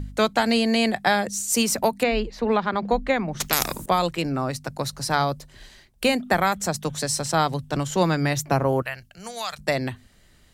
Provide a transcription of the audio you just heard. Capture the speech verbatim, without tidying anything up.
Tota niin, niin äh, siis okei, sullahan on kokemusta palkinnoista, koska sä oot kenttäratsastuksessa saavuttanut Suomen mestaruuden nuorten